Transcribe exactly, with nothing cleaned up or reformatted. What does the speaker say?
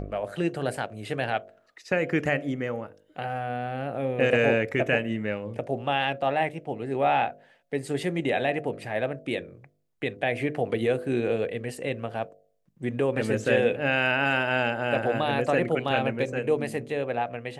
แบบว่าคลื่นโทรศัพท์อย่างนี้ใช่ไหมครับใช่คือแทนอีเมลอ่ะอ่าเออเออคือแทนอีเมลแต่ผมมาตอนแรกที่ผมรู้สึกว่าเป็นโซเชียลมีเดียแรกที่ผมใช้แล้วมันเปลี่ยนเปลี่ยนแปลงชีวิตผมไปเยอะคือเออ เอ็ม เอส เอ็น มั้งครับ Windows Messenger อ่าอ่าอ่าแต่ผมมาตอนที่ผมมามันเป็น Windows Messenger ไปแล้วมันไม่ใช่